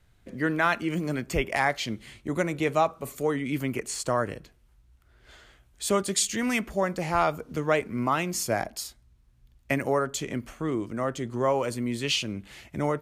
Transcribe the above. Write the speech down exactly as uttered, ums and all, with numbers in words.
You're not even going to take action. You're going to give up before you even get started. So it's extremely important to have the right mindset in order to improve, in order to grow as a musician, in order